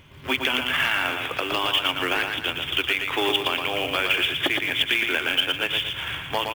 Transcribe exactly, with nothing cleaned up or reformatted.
We don't have a large number of accidents that are being caused by normal motorists exceeding a speed limit, and this model